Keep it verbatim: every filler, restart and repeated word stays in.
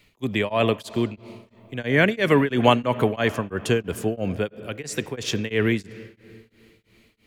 Good, the eye looks good. You know, you're only ever really one knock away from return to form, but I guess the question there is,